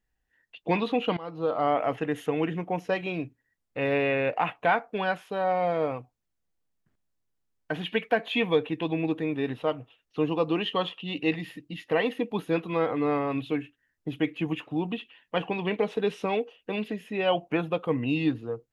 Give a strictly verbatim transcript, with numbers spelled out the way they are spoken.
que quando são chamados à, à seleção, eles não conseguem é, arcar com essa, essa expectativa que todo mundo tem deles, sabe? São jogadores que eu acho que eles extraem cem por cento na, na, nos seus respectivos clubes, mas quando vem para a seleção, eu não sei se é o peso da camisa,